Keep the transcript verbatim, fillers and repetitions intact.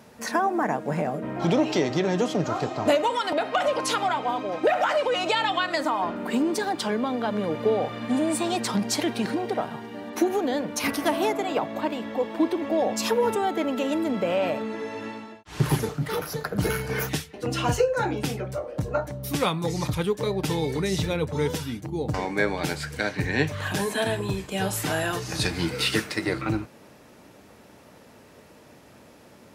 트라우마라고 해요. 부드럽게 얘기를 해줬으면 좋겠다. 내 보고는 몇 번이고 참으라고 하고 몇 번이고 얘기하라고 하면서 굉장한 절망감이 오고 인생의 전체를 뒤흔들어요. 부부는 자기가 해야 되는 역할이 있고 보듬고 채워줘야 되는 게 있는데 좀 자신감이 생겼다고 해야 되나? 술을 안 먹으면 가족하고 더 오랜 시간을 보낼 수도 있고 어, 메모하는 습관을 다른 사람이 되었어요. 여전히 티격태격하는